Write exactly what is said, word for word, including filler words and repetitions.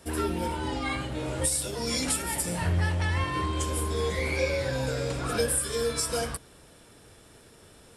So we drifting, drifting, and it feels like